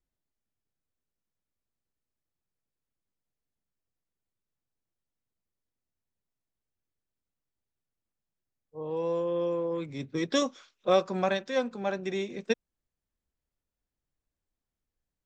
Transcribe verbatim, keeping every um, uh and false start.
Oh gitu. Itu eh, kemarin itu yang kemarin jadi itu